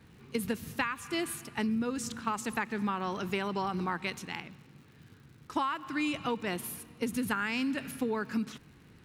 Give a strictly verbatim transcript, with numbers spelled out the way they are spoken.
is the fastest and most cost-effective model available on the market today. Claude three Opus is designed for complete